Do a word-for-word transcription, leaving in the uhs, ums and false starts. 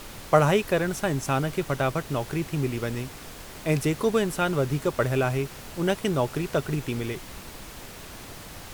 पढ़ाई करण सां इंसान खे फटाफट नौकरी थी मिली वञे ऐं जेको बि इंसान वधीक पढ़ियल आहे, उन खे नौकरी तकड़ी थी मिले।